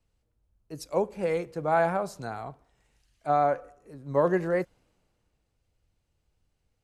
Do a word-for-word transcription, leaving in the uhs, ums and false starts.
It's okay to buy a house now. Uh, mortgage rates